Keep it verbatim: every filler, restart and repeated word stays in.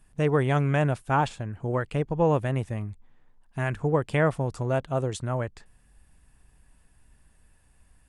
They were young men of fashion who were capable of anything, and who were careful to let others know it.